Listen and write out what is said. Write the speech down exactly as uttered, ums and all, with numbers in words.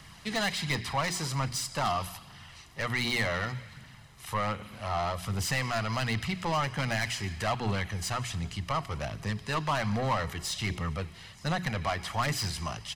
You can actually get twice as much stuff every year for, uh, for the same amount of money. People aren't going to actually double their consumption to keep up with that. They, they'll buy more if it's cheaper, but they're not going to buy twice as much.